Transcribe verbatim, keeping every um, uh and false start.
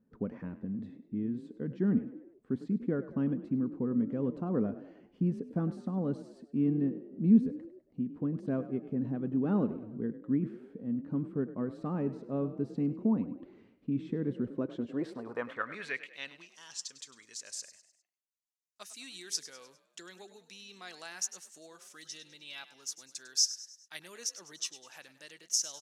What happened is a journey. For C P R climate team reporter Miguel Otárola, he's found solace in music. He points out it can have a duality, where grief and comfort are sides of the same coin. He shared his reflections recently with M T R Music, and we asked him to read his essay. A few years ago, during what will be my last of four frigid Minneapolis winters, I noticed a ritual had embedded itself